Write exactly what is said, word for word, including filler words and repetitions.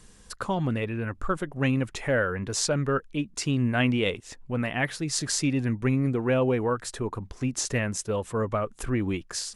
culminated in a perfect reign of terror in December eighteen ninety-eight, when they actually succeeded in bringing the railway works to a complete standstill for about three weeks.